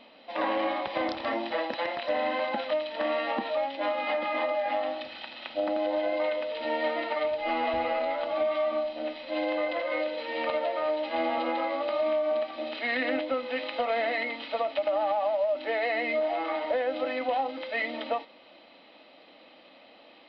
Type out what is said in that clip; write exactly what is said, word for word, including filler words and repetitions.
Everyone sings of